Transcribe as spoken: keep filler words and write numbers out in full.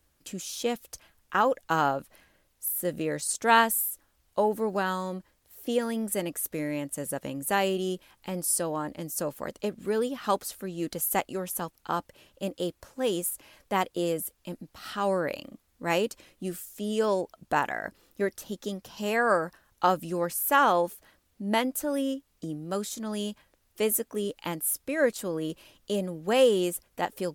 to shift out of severe stress, overwhelm, feelings and experiences of anxiety, and so on and so forth. It really helps for you to set yourself up in a place that is empowering, right? You feel better. You're taking care of yourself mentally, emotionally, physically, and spiritually in ways that feel